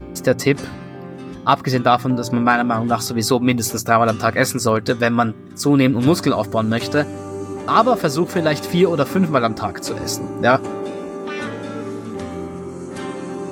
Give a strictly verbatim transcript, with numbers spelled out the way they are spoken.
ist der Tipp. Abgesehen davon, dass man meiner Meinung nach sowieso mindestens dreimal am Tag essen sollte, wenn man zunehmen und Muskeln aufbauen möchte. Aber versuch vielleicht vier oder fünfmal am Tag zu essen. Ja?